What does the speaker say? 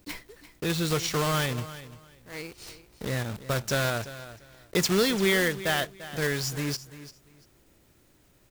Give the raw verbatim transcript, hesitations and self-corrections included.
This is a shrine. Right. Yeah, but uh, it's really weird that there's these